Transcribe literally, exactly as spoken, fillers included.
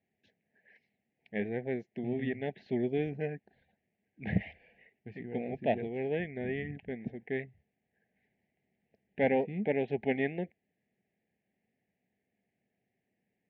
Esa pues estuvo mm. bien absurdo, esa... Así como sí, pasó, sí, ¿verdad? Y nadie pensó que... Pero, ¿sí? pero suponiendo